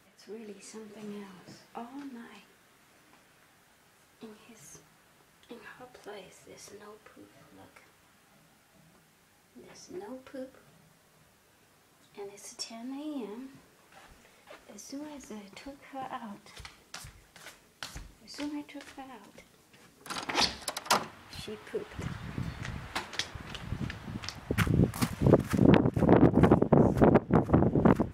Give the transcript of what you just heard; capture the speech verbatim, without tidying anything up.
It's really something else. Oh my. In his, in her place, there's no poop. Look. There's no poop. And it's ten A M As soon as I took her out, as soon as I took her out, she pooped.